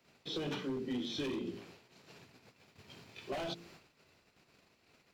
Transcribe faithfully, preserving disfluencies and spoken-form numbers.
century B C. Last